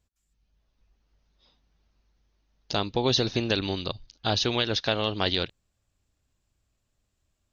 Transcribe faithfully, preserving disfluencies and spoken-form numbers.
Tampoco es el fin del mundo. Asume los cargos mayores.